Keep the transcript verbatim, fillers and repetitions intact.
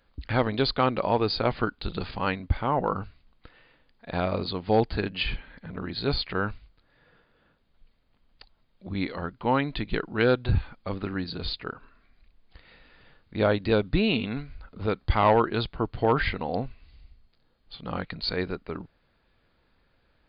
having just gone to all this effort to define power as a voltage and a resistor, we are going to get rid of the resistor. The idea being that power is proportional. So now I can say that the